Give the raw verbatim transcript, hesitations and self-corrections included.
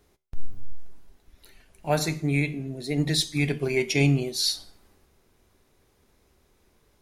Isaac Newton was indisputably a genius.